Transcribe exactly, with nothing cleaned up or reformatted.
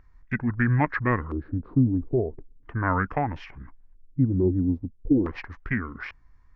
It would be much better if he truly thought to marry Coniston, even though he was the poorest of peers.